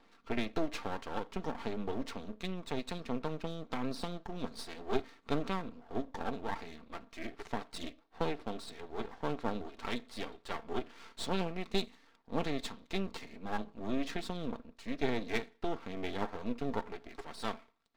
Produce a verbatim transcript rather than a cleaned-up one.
佢哋都錯咗，中國係冇從經濟增長當中誕生公民社會，更加唔好講話係民主、法治、開放社會、開放媒體、自由集會。所有呢啲我哋曾經期望會催生民主嘅嘢，都係未有響中國裏邊發生。